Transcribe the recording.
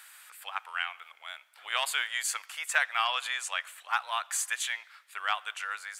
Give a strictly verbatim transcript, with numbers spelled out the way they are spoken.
flap around in the wind. We also use some key technologies like flat lock stitching throughout the jerseys.